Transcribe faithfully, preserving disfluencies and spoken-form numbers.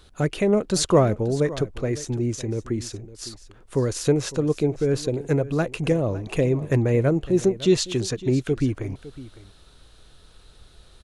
I cannot describe all that took place in these inner precincts, for a sinister-looking person in a black gown came and made unpleasant gestures at me for peeping.